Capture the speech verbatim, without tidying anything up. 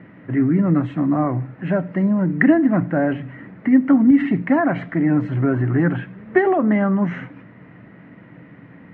O hino nacional já tem uma grande vantagem. Tenta unificar as crianças brasileiras, pelo menos